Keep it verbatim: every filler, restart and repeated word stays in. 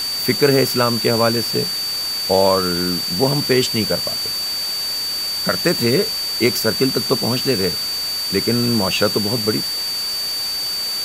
फ़िक्र है इस्लाम के हवाले से, और वो हम पेश नहीं कर पाते। करते थे, एक सर्किल तक तो पहुँचते थे, लेकिन माशरा तो बहुत बड़ी